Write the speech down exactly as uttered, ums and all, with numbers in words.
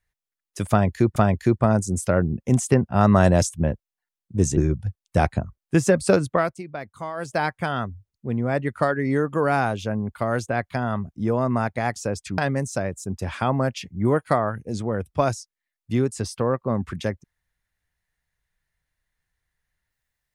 To find Coupon coupons and start an instant online estimate, visit lube dot com. This episode is brought to you by Cars dot com. When you add your car to your garage on Cars dot com, you'll unlock access to time insights into how much your car is worth. Plus, view its historical and projected